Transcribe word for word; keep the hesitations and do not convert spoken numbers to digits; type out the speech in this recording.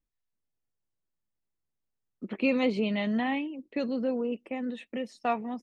Porque imagina, nem pelo The Weeknd os preços estavam